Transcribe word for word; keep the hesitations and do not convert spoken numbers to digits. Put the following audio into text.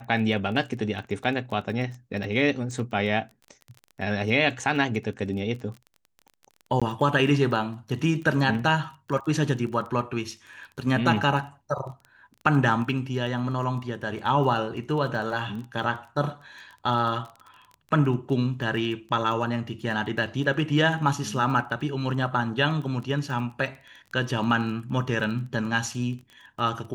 kan dia banget gitu, diaktifkan kekuatannya dan akhirnya supaya dan akhirnya kesana gitu ke dunia itu. Oh, aku ada ide sih Bang. Jadi ternyata hmm. plot twist aja dibuat plot twist. Ternyata hmm. karakter pendamping dia yang menolong dia dari awal itu adalah hmm. karakter uh, pendukung dari pahlawan yang dikhianati tadi, tapi dia masih selamat, tapi umurnya panjang, kemudian sampai ke zaman modern dan ngasih uh, kekuatan